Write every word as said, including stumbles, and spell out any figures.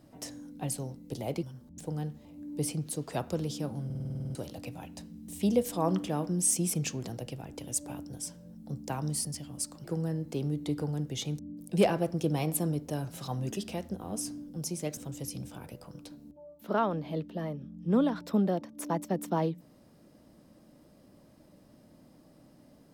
also Beleidigungen, bis hin zu körperlicher und sexueller Gewalt. Viele Frauen glauben, sie sind schuld an der Gewalt ihres Partners. Und da müssen sie rauskommen. Demütigungen, Beschimpfungen. Wir arbeiten gemeinsam mit der Frau Möglichkeiten aus und sie selbst von für sie in Frage kommt. Frauenhelpline null acht hundert zwei zwei zwei